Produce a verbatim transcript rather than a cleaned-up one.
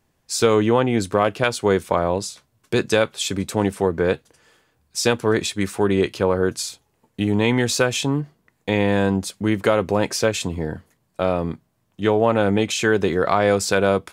So you want to use broadcast wave files. Bit depth should be twenty-four bit. Sample rate should be forty-eight kilohertz. You name your session, and we've got a blank session here. Um, you'll want to make sure that your I O setup